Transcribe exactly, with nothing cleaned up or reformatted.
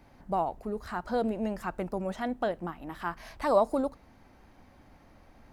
บอกคุณลูกค้าเพิ่มนิดนึงค่ะเป็นโปรโมชั่นเปิดใหม่นะคะถ้าเกิดว่าคุณลูก